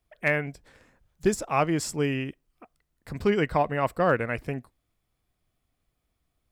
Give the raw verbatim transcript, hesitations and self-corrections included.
And this obviously completely caught me off guard. And I think